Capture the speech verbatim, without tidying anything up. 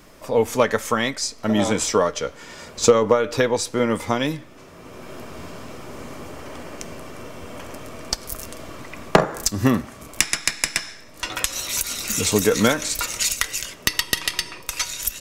like a Frank's, I'm uh-huh. using sriracha. So about a tablespoon of honey. Mm-hmm. This will get mixed.